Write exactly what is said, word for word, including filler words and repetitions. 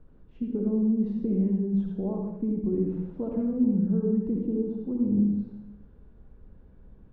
She could only stand and squawk feebly, fluttering her ridiculous wings.